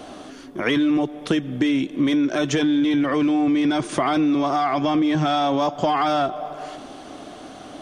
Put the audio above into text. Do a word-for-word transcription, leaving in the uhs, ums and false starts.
علم الطب من أجل العلوم نفعا وأعظمها وقعا،